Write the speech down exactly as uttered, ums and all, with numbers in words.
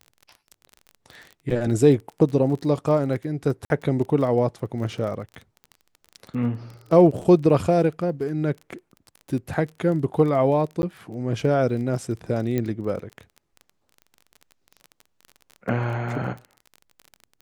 يعني زي قدرة مطلقة انك انت تتحكم بكل عواطفك ومشاعرك، م. او قدرة خارقة بانك تتحكم بكل عواطف ومشاعر الناس الثانيين اللي قبالك. آه.